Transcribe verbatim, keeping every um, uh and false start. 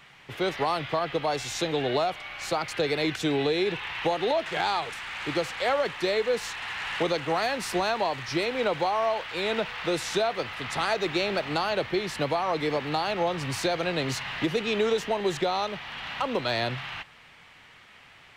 Fifth, Ron Karkovice is single to left. Sox take an eight two lead. But look out, because Eric Davis with a grand slam off Jamie Navarro in the seventh to tie the game at nine apiece. Navarro gave up nine runs in seven innings. You think he knew this one was gone? I'm the man.